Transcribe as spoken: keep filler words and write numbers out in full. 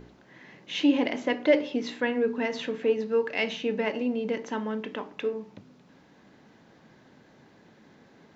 She had accepted his friend request through Facebook as she badly needed someone to talk to